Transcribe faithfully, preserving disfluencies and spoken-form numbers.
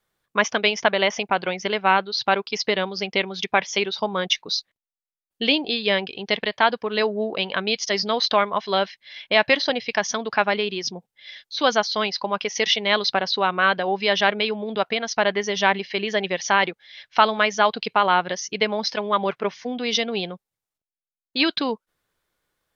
mas também estabelecem padrões elevados para o que esperamos em termos de parceiros românticos. Lin Yi-Yang, interpretado por Liu Wu em Amidst a Snowstorm of Love, é a personificação do cavalheirismo. Suas ações, como aquecer chinelos para sua amada ou viajar meio mundo apenas para desejar-lhe feliz aniversário, falam mais alto que palavras e demonstram um amor profundo e genuíno. YouTube